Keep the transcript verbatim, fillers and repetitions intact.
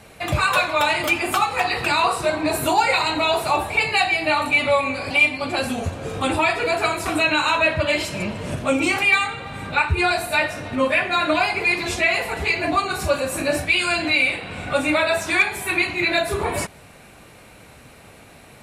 In Paraguay die gesundheitlichen Auswirkungen des Sojaanbaus auf Kinder, die in der Umgebung leben, untersucht. Und heute wird er uns von seiner Arbeit berichten. Und Miriam Rapio ist seit November neu gewählte stellvertretende Bundesvorsitzende des B U N D und sie war das jüngste Mitglied in der Zukunft.